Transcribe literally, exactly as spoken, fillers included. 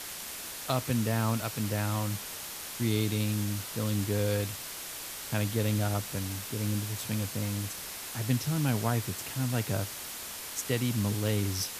up and down, up and down, creating, feeling good, kind of getting up and getting into the swing of things. I've been telling my wife it's kind of like a steady malaise